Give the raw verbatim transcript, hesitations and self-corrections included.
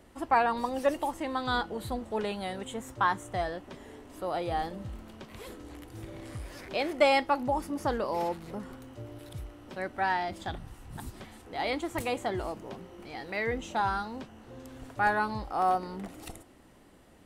Kasi parang mga ganito kasi mga usong kulay ngayon, which is pastel. So, ayan. And then, pagbukas mo sa loob, surprise, charot. Ayan siya sa guys sa loob. Oh. Ayan, meron siyang parang, um,